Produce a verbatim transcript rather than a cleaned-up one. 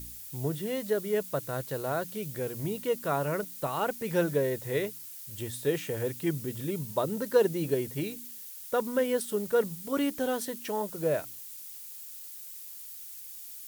मुझे जब यह पता चला कि गर्मी के कारण तार पिघल गए थे जिससे शहर की बिजली बंद कर दी गई थी तब मैं यह सुन कर बुरी तरह से चौंक गया।